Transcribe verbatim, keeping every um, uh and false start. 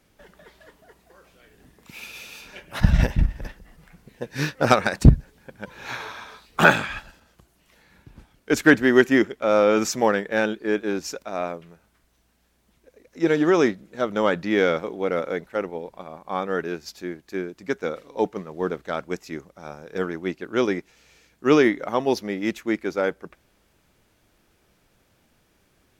All right. It's great to be with you uh, this morning, and it is, um, you know, you really have no idea what an incredible uh, honor it is to, to to get to open the Word of God with you uh, every week. It really, really humbles me each week as I prepare